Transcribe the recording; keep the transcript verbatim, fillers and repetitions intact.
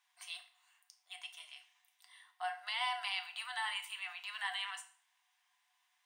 थी, ये देखिए जी। और मैं मैं वीडियो बना रही थी, मैं वीडियो बनाने में